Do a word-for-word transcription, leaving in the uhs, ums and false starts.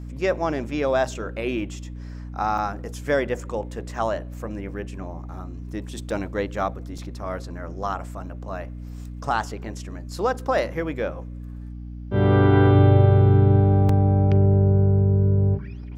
If you get one in V O S or aged, uh, it's very difficult to tell it from the original. Um, they've just done a great job with these guitars, and they're a lot of fun to play. Classic instrument. So let's play it. Here we go.